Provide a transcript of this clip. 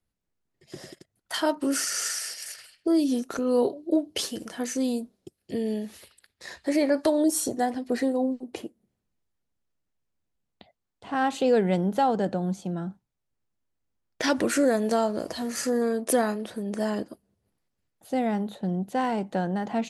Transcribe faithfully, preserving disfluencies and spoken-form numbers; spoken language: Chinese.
它不是一个物品，它是一，嗯，它是一个东西，但它不是一个物品。它是一个人造的东西吗？它不是人造的，它是自然存在的。自然存在的，那它